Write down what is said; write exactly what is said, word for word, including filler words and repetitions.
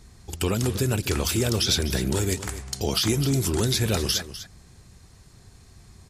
Doctorándote en arqueología a los sesenta y nueve o siendo influencer a los...